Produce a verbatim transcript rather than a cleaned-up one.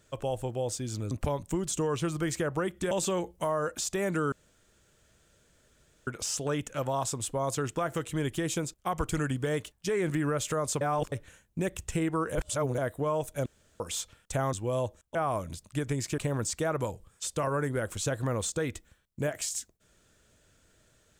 fall football season is Pump Food Stores. Here's the Big Sky Breakdown. Also, our standard slate of awesome sponsors: Blackfoot Communications, Opportunity Bank, J and V Restaurants, Nick Tabor, Back Wealth, and of course, Town as well. Now, and get things kicked. Cameron Scatabo, star running back for Sacramento State. Next.